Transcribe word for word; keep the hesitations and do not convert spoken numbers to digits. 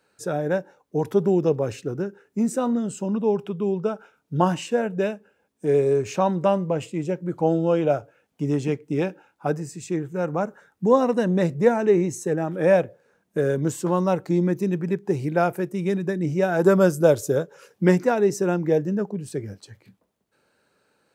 vesaire Orta Doğu'da başladı. İnsanlığın sonu da Orta Doğu'da, mahşerde e, Şam'dan başlayacak bir konvoyla gidecek diye hadis-i şerifler var. Bu arada Mehdi aleyhisselam eğer e, Müslümanlar kıymetini bilip de hilafeti yeniden ihya edemezlerse, Mehdi aleyhisselam geldiğinde Kudüs'e gelecek.